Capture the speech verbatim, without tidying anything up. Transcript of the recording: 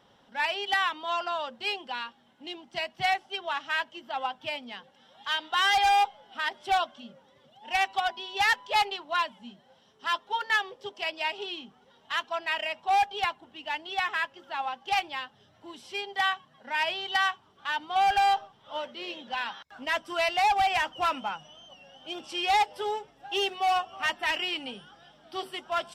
Raila Amolo Odinga ni mtetezi wa haki za Wakenya ambayo hachoki. Rekodi yake ni wazi. Hakuna mtu Kenya hii ako na rekodi ya kupigania haki za Wakenya kushinda Raila Amolo Odinga. Na tuelewe ya kwamba nchi yetu imo hatarini. Tusipo